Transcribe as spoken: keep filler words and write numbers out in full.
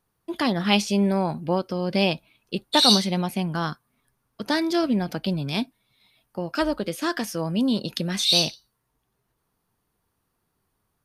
前回の配信の冒頭で言ったかもしれませんが、お誕生日の時にね、こう家族でサーカスを見に行きまして、